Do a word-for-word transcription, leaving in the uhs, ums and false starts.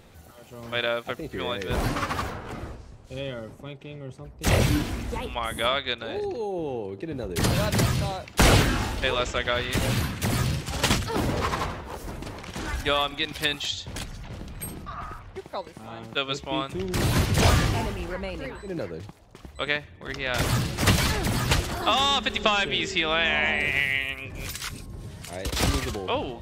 Might have, I, I feel like that. They are flanking or something. Oh my god, good night. Oh, get another. Hey, Les, I got you. Yo, I'm getting pinched. You're probably fine. Uh, Dova spawn. Enemy remaining. Get another. Okay, where he at? Oh, fifty-five, he's healing. Alright, unusable. Oh.